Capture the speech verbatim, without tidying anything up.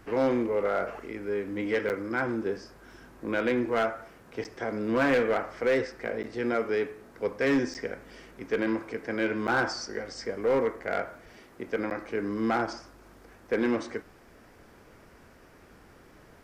Góngora y de Miguel Hernández, una lengua que está nueva, fresca y llena de potencia, y tenemos que tener más García Lorca, y tenemos que más, tenemos que